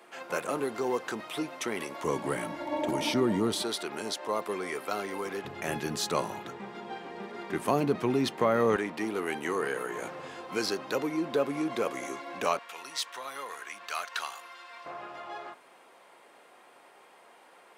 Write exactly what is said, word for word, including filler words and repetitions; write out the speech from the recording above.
that undergo a complete training program to assure your system is properly evaluated and installed. To find a Police Priority dealer in your area, visit w w w dot police priority dot com.